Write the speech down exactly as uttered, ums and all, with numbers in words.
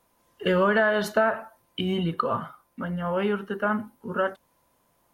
Egoera ez da idilikoa, baina hogei urtetan urrats asko eman dira.